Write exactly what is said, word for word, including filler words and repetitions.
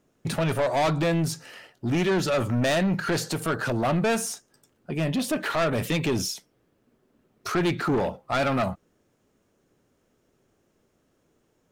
twenty-four Ogdens, Leaders of Men, Christopher Columbus. Again, just a card I think is pretty cool. I don't know.